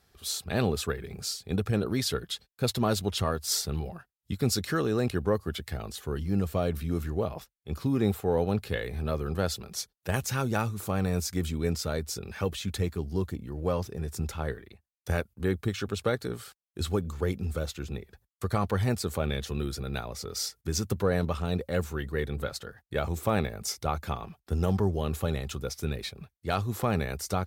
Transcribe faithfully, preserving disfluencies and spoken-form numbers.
analyst ratings, independent research, customizable charts, and more. You can securely link your brokerage accounts for a unified view of your wealth, including four oh one k and other investments. That's how Yahoo Finance gives you insights and helps you take a look at your wealth in its entirety. That big picture perspective is what great investors need. For comprehensive financial news and analysis, visit the brand behind every great investor, yahoo finance dot com, the number one financial destination, yahoo finance dot